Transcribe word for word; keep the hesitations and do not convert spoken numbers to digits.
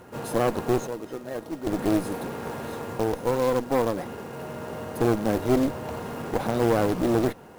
salaada kuu soo gashan ayaad ku gabagabaysato oo oo boora leh tilmaad heli waxaa waaye in laga